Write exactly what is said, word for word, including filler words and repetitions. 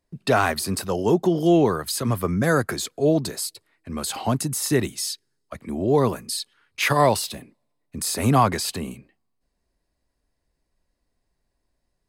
dives into the local lore of some of America's oldest and most haunted cities, like New Orleans, Charleston, and Saint Augustine.